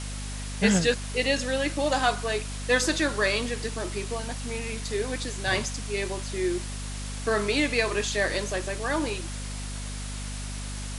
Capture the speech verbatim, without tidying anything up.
it's just, it is really cool to have, like, there's such a range of different people in the community too, which is nice to be able to, for me to be able to share insights. Like, we're only